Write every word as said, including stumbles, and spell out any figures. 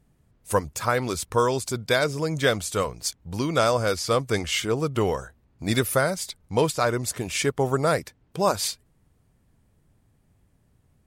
From timeless pearls to dazzling gemstones, Blue Nile has something she'll adore. Need it fast? Most items can ship overnight. Plus,